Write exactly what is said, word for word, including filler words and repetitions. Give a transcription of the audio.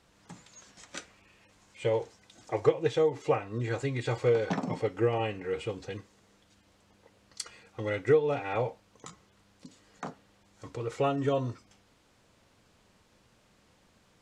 So I've got this old flange, I think it's off a, off a grinder or something. I'm going to drill that out and put the flange on